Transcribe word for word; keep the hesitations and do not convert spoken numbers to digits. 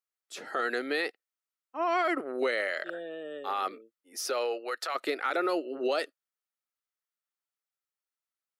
tournament hardware. Yay. Um, so we're talking, I don't know what